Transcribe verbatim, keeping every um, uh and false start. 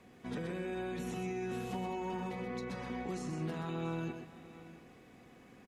Earth you formed was not